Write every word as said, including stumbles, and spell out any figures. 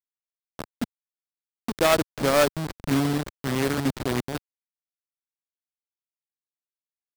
God is God, human, creator, and creator.